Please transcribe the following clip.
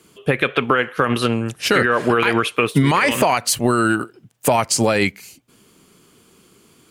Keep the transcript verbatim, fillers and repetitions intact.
pick up the breadcrumbs and sure. figure out where they I, were supposed to be My going. thoughts were thoughts like